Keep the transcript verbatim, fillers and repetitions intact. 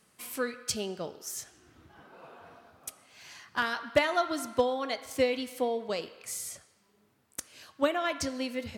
fruit tingles. Uh, Bella was born at thirty-four weeks. When I delivered